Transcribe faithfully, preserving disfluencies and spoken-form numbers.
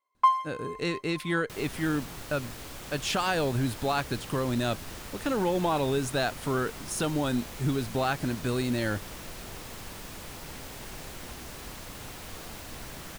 Uh, if you're if you're a, a child who's black that's growing up, what kind of role model is that for someone who is black and a billionaire?